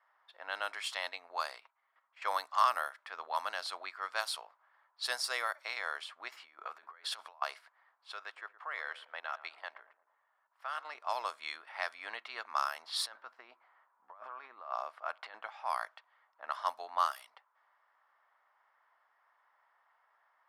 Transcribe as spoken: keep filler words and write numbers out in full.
in an understanding way, showing honor to the woman as a weaker vessel, since they are heirs with you of the grace of life, so that your prayers may not be hindered. Finally, all of you have unity of mind, sympathy, brotherly love, a tender heart, and a humble mind.